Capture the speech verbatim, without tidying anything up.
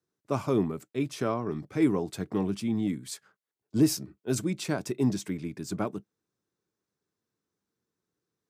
the home of H R and payroll technology news. Listen as we chat to industry leaders about the